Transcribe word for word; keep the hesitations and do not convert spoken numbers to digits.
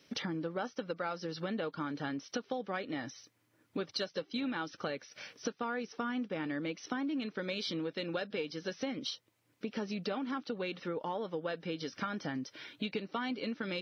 Turn the rest of the browser's window contents to full brightness. With just a few mouse clicks, Safari's Find banner makes finding information within web pages a cinch. Because you don't have to wade through all of a web page's content, you can find information